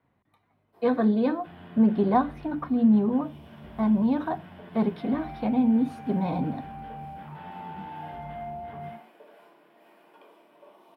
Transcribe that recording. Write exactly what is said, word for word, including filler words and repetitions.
iḍelli megleɣ tineqlin-iw rniɣ rekleɣ kra n yisegman.